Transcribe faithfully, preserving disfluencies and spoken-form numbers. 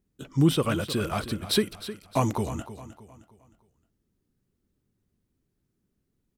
muserelateret aktivitet omgående.